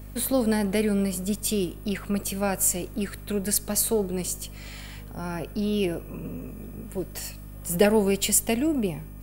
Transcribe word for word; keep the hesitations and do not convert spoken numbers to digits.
Безусловно, одаренность детей, их мотивация, их трудоспособность и вот здоровое честолюбие